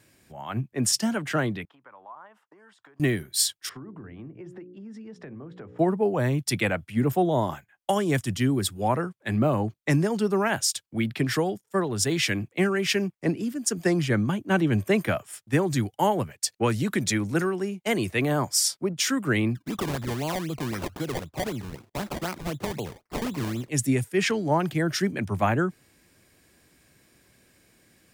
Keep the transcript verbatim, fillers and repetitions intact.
On, instead of trying to keep it alive, there's good news. TruGreen is the easiest and most affordable way to get a beautiful lawn. All you have to do is water and mow, and they'll do the rest. Weed control, fertilization, aeration, and even some things you might not even think of. They'll do all of it, while you can do literally anything else. With TruGreen, you can have your lawn looking as good as a putting green. That's not hyperbole. TruGreen is the official lawn care treatment provider